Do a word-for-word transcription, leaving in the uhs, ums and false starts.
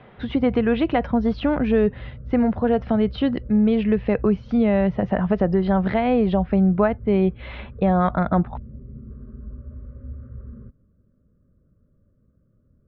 tout de suite été logique la transition. Je, c'est mon projet de fin d'études, mais je le fais aussi. Euh, ça, ça, en fait, ça devient vrai et j'en fais une boîte et, et un, un, un projet.